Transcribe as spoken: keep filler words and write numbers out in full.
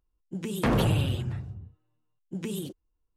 Beat game. Beat.